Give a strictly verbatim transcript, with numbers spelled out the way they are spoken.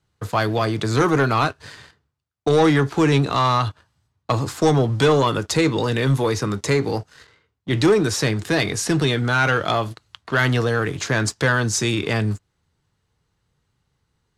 why you deserve it or not, or you're putting uh, a formal bill on the table, an invoice on the table, you're doing the same thing. It's simply a matter of granularity, transparency, and